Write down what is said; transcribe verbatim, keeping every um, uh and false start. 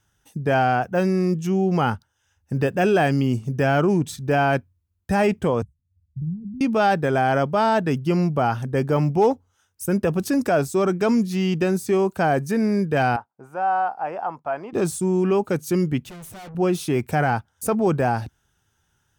da Ɗanjuma da Ɗanlami da Ruth da Titus, Habiba da Laraba da Gimba da Gambo sun tafi cin kasuwar Gamji don siyo kajin da za a yi amfani da su lokacin bikin sabuwar shekara, saboda